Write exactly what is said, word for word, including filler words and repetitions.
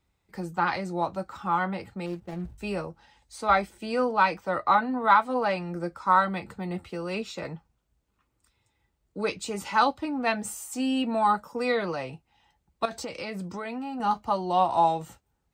because that is what the karmic made them feel. So I feel like they're unraveling the karmic manipulation, which is helping them see more clearly, but it is bringing up a lot of